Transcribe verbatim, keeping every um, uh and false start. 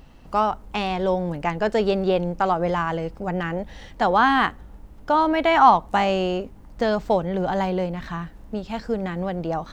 ก็แอร์ลงเหมือนกันก็จะเย็นๆตลอดเวลาเลยวันนั้นแต่ว่าก็ไม่ได้ออกไปเจอฝนหรืออะไรเลยนะคะมีแค่คืนนั้นวันเดียว